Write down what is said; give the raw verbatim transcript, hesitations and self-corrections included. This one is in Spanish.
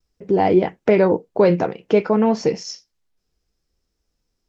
playa, pero cuéntame, ¿qué conoces?